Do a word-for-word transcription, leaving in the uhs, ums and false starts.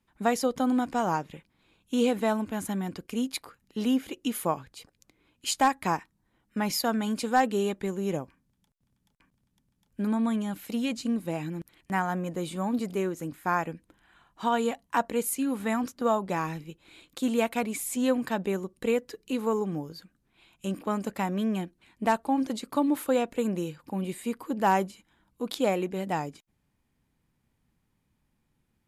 vai soltando uma palavra e revela um pensamento crítico, livre e forte. Está cá, mas sua mente vagueia pelo Irão. Numa manhã fria de inverno, na Alameda João de Deus, em Faro, Roya aprecia o vento do Algarve que lhe acaricia um cabelo preto e volumoso. Enquanto caminha, dá conta de como foi aprender, com dificuldade, o que é liberdade.